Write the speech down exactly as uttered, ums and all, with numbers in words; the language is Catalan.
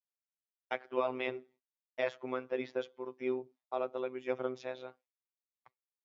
Actualment és comentarista esportiu a la televisió francesa.